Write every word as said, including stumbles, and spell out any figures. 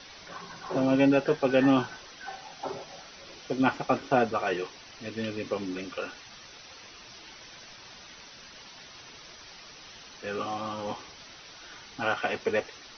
So, maganda to pag ano, pag nasa kalsada kayo, medyo nyo din pang blinker. Pero nakaka-epileptic